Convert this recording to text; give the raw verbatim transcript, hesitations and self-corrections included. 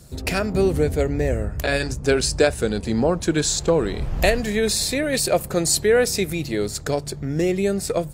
Campbell River Mirror. And there's definitely more to this story. Andrew's series of conspiracy videos got millions of